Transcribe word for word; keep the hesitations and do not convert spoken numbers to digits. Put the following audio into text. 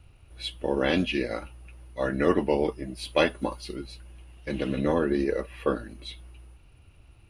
Sporangia are notable in spike mosses and a minority of ferns.